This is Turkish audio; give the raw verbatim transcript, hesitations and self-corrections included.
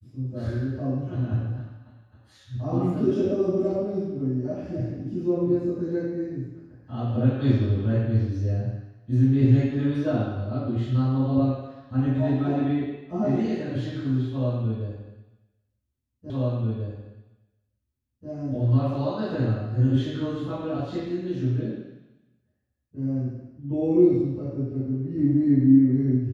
Sadece kalmış onlar. Abi ülke çakala bırakmayız burayı ya. İki zombiye satacak değiliz. Abi bırakmayız burayı, bırakmayız biz ya. Bizim bir yeteneklerimiz de vardı abi. Işınlanma falan. Hani bir A- de böyle a- bir dedin ya Aynen. sen ışın kılıcı falan böyle. Falan böyle. Yani Onlar falan da fena. Yani ışın kılıcı falan böyle ateş ettiğini düşün bir. yani doğruyorsun takır takır. Viu viu viu viu.